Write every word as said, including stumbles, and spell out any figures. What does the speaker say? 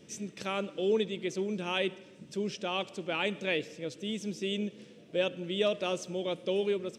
kann, ohne die Gesundheit zu stark zu beeinträchtigen. Aus diesem Sinn werden wir das Moratorium, das